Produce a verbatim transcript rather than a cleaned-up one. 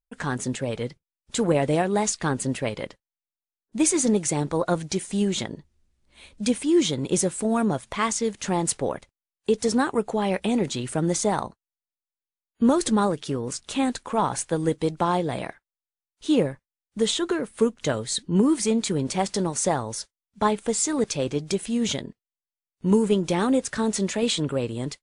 concentrated to where they are less concentrated. This is an example of diffusion. Diffusion is a form of passive transport. It does not require energy from the cell. Most molecules can't cross the lipid bilayer. Here, the sugar fructose moves into intestinal cells by facilitated diffusion, moving down its concentration gradient